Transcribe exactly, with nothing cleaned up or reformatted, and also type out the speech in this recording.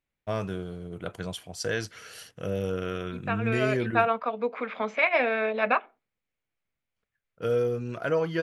hein, de de la présence française, heu, Ils parlent, heu, mais ils le parlent encore beaucoup le français, heu, là-bas? Hem, alors il y a